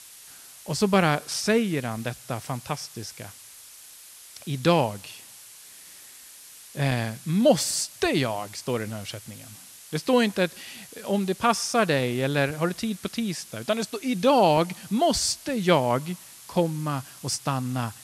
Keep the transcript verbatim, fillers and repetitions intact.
Och så bara säger han detta fantastiska. Idag eh, måste jag, står det i den här översättningen. Det står inte att om det passar dig eller har du tid på tisdag. Utan det står idag måste jag komma och stanna